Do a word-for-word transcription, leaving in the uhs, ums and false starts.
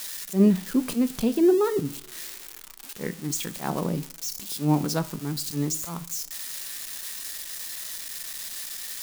Then who can have taken the money? Wondered Mister Dalloway, speaking what was uppermost in his thoughts.